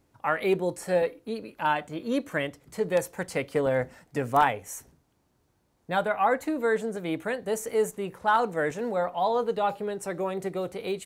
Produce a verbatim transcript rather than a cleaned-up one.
are able to e, uh, to ePrint to this particular device. Now there are two versions of ePrint. This is the cloud version where all of the documents are going to go to H